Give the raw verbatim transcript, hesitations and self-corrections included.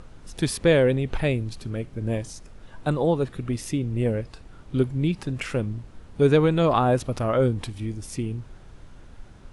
to spare any pains to make the nest, and all that could be seen near it looked neat and trim, though there were no eyes but our own to view the scene.